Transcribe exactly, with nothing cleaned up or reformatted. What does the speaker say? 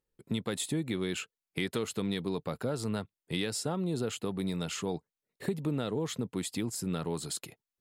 не подстегиваешь, и то, что мне было показано, я сам ни за что бы не нашел, хоть бы нарочно пустился на розыски.